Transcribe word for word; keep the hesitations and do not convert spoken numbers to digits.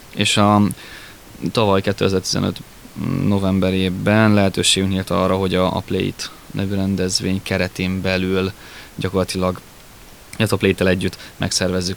És a tavaly kétezer-tizenöt novemberében lehetőségünk nyílt arra, hogy a, a Play-It nevű rendezvény keretén belül gyakorlatilag a Play-It-tel együtt megszervezzük